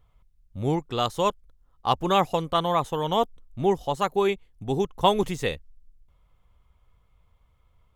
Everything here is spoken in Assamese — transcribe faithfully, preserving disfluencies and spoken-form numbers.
মোৰ ক্লাছত আপোনাৰ সন্তানৰ আচৰণত মোৰ সঁচাকৈ বহুত খং উঠিছে!